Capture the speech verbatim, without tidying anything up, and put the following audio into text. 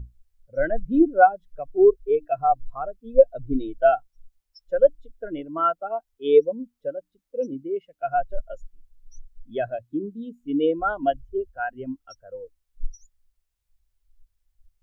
रणधीर राज कपूर एकः भारतीय अभिनेता, चलच्चित्रनिर्माता एवं चलच्चित्रनिदेशकः च अस्ति, यः हिंदी सिनेमा मध्ये कार्यम् अकरोत्।